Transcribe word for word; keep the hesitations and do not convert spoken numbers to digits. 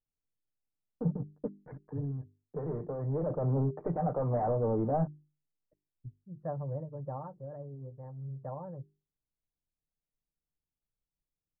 Ừ. Thế thì tôi nghĩ là con chắc chắn là con mèo rồi gì đó. Sao không nghĩ là con chó, kiểu ở đây Việt Nam chó này.